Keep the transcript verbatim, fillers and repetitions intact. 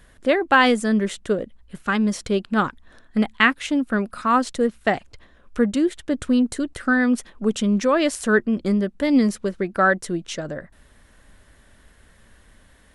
Thereby is understood, if I mistake not, an action from cause to effect, produced between two terms which enjoy a certain independence with regard to each other.